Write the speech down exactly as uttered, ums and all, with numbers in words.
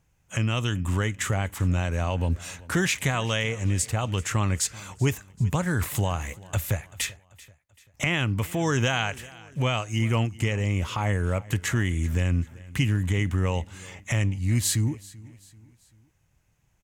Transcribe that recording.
Another great track from that album, Kirsch Calais and his Tablatronics with Butterfly Effect. And before that, well, you don't get any higher up the tree than Peter Gabriel and Youssou